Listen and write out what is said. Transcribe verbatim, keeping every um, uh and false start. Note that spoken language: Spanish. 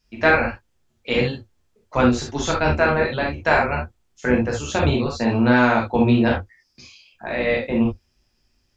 guitarra. Él, cuando se puso a cantar la, la guitarra frente a sus amigos en una comida, eh, en